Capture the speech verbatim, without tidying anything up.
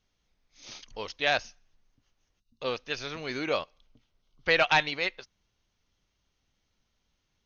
Hostias. Hostias, eso es muy duro. Pero a nivel...